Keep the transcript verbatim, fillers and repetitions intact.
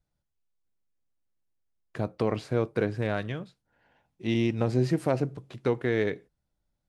catorce o trece años. Y no sé si fue hace poquito que